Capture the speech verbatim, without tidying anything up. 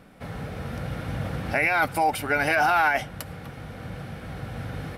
Hang on, folks, we're going to hit high.